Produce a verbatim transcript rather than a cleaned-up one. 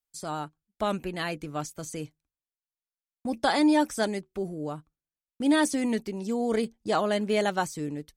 saa, Pampin äiti vastasi. Mutta en jaksa nyt puhua. Minä synnytin juuri ja olen vielä väsynyt.